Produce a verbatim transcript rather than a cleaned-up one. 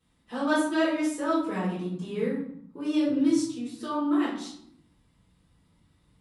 Tell us about yourself, Raggedy dear. We have missed you so much.